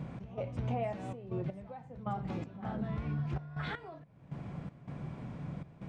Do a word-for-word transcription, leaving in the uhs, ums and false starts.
hit K F C with an aggressive marketing plan. Hang on.